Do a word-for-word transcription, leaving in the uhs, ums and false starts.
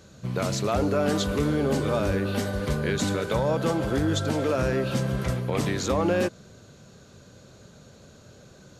Das Land einst grün und reich ist verdorrt und Wüsten gleich und die Sonne